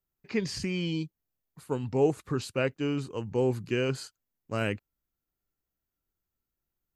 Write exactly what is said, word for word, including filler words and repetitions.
can see from both perspectives of both gifts, like